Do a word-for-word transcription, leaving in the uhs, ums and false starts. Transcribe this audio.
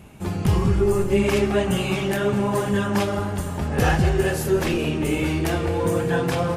गुरुदेवने नमो नमः, राजेंद्र सूरीने नमो नमः,